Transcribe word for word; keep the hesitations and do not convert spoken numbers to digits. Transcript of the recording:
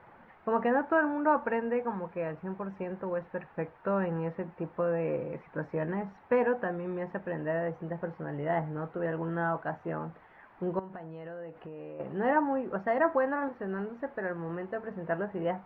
Como que no todo el mundo aprende como que al cien por ciento o es perfecto en ese tipo de situaciones, pero también me hace aprender a distintas personalidades, ¿no? Tuve alguna ocasión un compañero de que no era muy, o sea, era bueno relacionándose, pero al momento de presentar las ideas